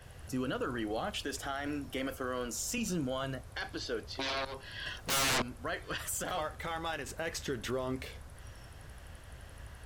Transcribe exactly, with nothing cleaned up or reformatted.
do another rewatch, this time Game of Thrones Season one, Episode two. Um, right, so... Car- Carmine is extra drunk.